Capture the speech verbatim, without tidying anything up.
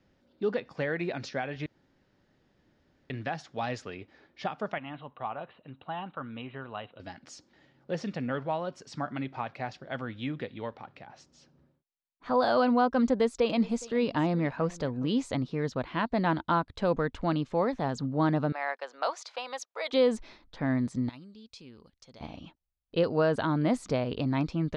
You'll get clarity on strategy. Invest wisely, shop for financial products, and plan for major life events. Listen to NerdWallet's Smart Money Podcast wherever you get your podcasts. Hello and welcome to This Day in History. I am your host, Elise, and here's what happened on October twenty-fourth as one of America's most famous bridges turns ninety-two today. It was on this day in nineteen